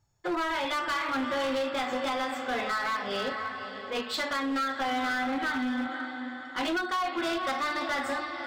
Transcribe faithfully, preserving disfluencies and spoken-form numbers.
तुम्हाला याला काय म्हणतोय हे त्याचं त्यालाच कळणार आहे, प्रेक्षकांना कळणार नाही. आणि मग काय पुढे कथानकाचं